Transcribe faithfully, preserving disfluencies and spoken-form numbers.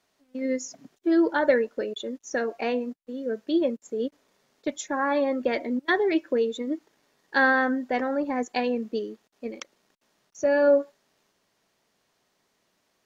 use two other equations, so A and C or B and C, to try and get another equation um, that only has A and B in it. So